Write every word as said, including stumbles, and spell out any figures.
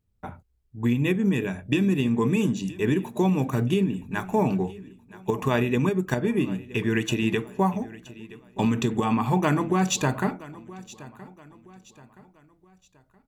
gwine ebimera by'emiringo mingi ebiri kukomoka Guinea na Congo otwariremu ebika bibiri ebyorekeriire kuhwaho omuti gwa mahogano gwa kitaka